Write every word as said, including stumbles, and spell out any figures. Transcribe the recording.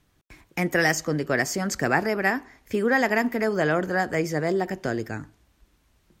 Entre les condecoracions que va rebre figura la Gran Creu de l'Orde d'Isabel la Catòlica.